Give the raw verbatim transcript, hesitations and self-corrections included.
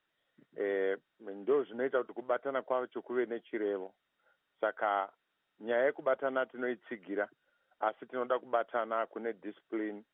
eh ndo zvinoita kuti kubatana kwacho kuve nechirevo. Saka nyaya yekubatana tinoitsigira, asi tinoda kubatana kune discipline